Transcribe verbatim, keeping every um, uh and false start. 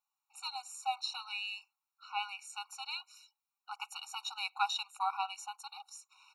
Is it essentially highly sensitive? Like it's essentially a question for highly sensitives?